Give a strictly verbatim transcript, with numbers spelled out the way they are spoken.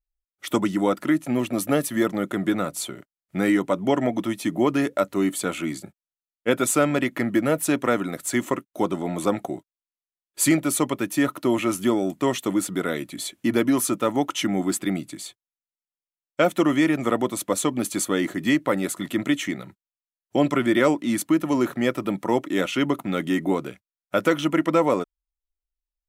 Чтобы его открыть, нужно знать верную комбинацию. На ее подбор могут уйти годы, а то и вся жизнь. Это summary — комбинация правильных цифр к кодовому замку. Синтез опыта тех, кто уже сделал то, что вы собираетесь, и добился того, к чему вы стремитесь. Автор уверен в работоспособности своих идей по нескольким причинам. Он проверял и испытывал их методом проб и ошибок многие годы, а также преподавал